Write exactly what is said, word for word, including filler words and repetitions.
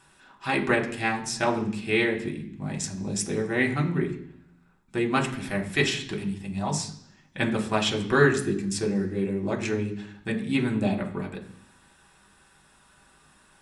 High-bred cats seldom care to eat mice unless they are very hungry. They much prefer fish to anything else, and the flesh of birds they consider a greater luxury than even that of rabbit.